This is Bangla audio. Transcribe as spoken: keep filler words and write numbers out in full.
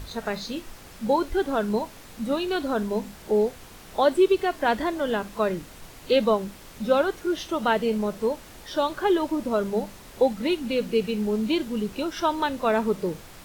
পাশাপাশি বৌদ্ধ ধর্ম, জৈন ধর্ম ও অজীবিকা প্রাধান্য লাভ করে এবং জরথুস্ট্রবাদের মতো সংখ্যালঘু ধর্ম ও গ্রিক দেবদেবীর মন্দিরগুলিকেও সম্মান করা হতো।